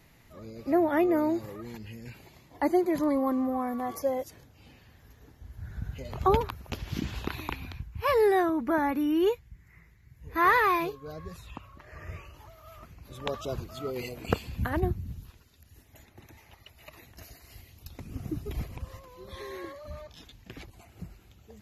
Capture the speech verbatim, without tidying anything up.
Oh, no, I know. One here. I think there's only one more, and that's it. Yeah. Oh, hello, buddy. Yeah, hi. Can you grab this? Just watch out, it's very heavy. I know.